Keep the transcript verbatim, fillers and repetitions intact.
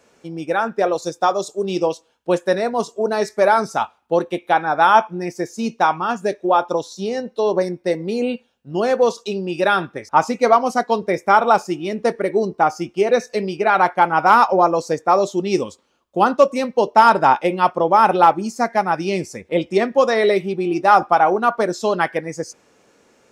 inmigrante a los Estados Unidos, pues tenemos una esperanza, porque Canadá necesita más de cuatrocientos veinte mil nuevos inmigrantes. Así que vamos a contestar la siguiente pregunta: si quieres emigrar a Canadá o a los Estados Unidos, ¿cuánto tiempo tarda en aprobar la visa canadiense? El tiempo de elegibilidad para una persona que necesita